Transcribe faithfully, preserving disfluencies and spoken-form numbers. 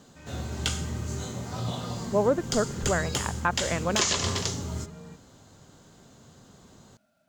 What were the clerks swearing at after Anne went out?